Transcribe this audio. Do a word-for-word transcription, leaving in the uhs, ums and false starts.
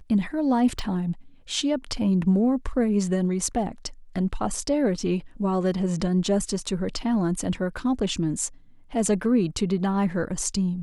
In her lifetime, she obtained more praise than respect, and posterity, while it has done justice to her talents and her accomplishments, has agreed to deny her esteem.